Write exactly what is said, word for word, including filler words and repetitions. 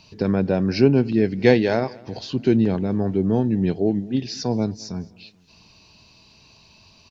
C'est à Madame Geneviève Gaillard, pour soutenir l'amendement numéro mille cent vingt-cinq.